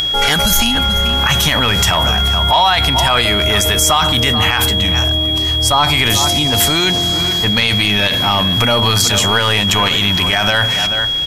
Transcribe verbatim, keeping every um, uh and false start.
Empathy? I can't really tell that. All I can tell you is that Saki didn't have to do that. Saki could have just eaten the food. It may be that um, bonobos just really enjoy eating together.